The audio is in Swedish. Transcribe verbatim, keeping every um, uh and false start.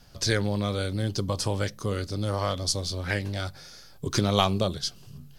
Tre månader, nu är det inte bara två veckor utan nu har jag någonstans att hänga och kunna landa liksom.